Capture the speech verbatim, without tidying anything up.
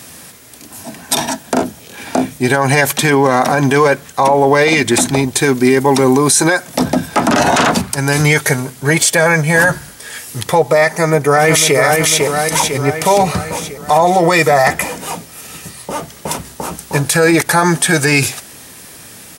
You don't have to uh, undo it all the way, you just need to be able to loosen it. And then you can reach down in here and pull back on the drive shaft, and you pull all the way back until you come to the